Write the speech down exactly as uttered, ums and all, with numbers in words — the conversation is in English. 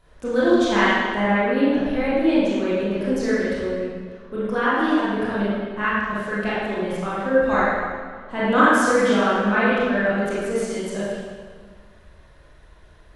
The little chat that Irene apparently enjoyed in the conservatory would gladly have become an act of forgetfulness on her part, had not Sir John reminded her of its existence a